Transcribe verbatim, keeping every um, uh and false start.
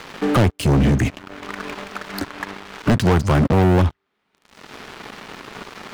Kaikki on hyvin. Nyt voit vain olla